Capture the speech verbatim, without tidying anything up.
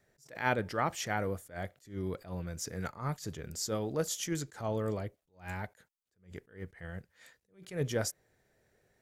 is to add a drop shadow effect to elements in Oxygen. So let's choose a color like black to make it very apparent. Then we can adjust